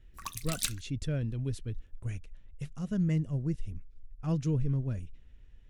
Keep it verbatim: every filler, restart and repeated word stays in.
Abruptly, she turned and whispered, "Greg, if other men are with him, I'll draw him away.